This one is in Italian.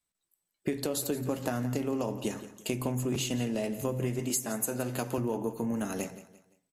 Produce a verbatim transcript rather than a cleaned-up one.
Piuttosto importante è l'Olobbia, che confluisce nell'Elvo a breve distanza dal capoluogo comunale.